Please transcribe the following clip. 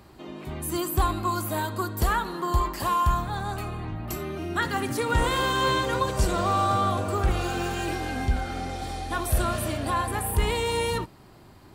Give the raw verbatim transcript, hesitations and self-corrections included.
zizambuza gutambuka mpagarikiwe n'umucyo kuri nta musozi ntazasimba